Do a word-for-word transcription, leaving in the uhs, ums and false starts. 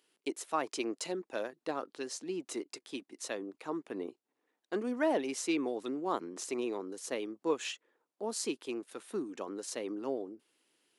Its fighting temper doubtless leads it to keep its own company, and we rarely see more than one singing on the same bush, or seeking for food on the same lawn.